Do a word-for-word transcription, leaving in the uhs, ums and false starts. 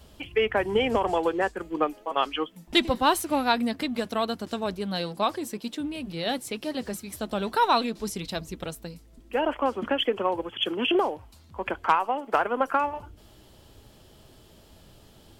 sveika, nei normalu, net ir būnant mano amžiaus. Tai papasakok, Agne, kaipgi atrodo ta tavo diena ilgokai, sakyčiau, miegi, atsikeli, kas vyksta toliau, ką valgai pusryčiams įprastai? Geras klausimas, ką iškenti valgo pusryčiam, nežinau. Kokią kavą, dar vieną kavą.